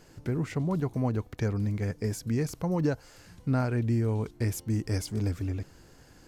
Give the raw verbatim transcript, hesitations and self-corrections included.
Perusha moja kwa moja kupitia runinga ya S B S pamoja na redio S B S vile vile.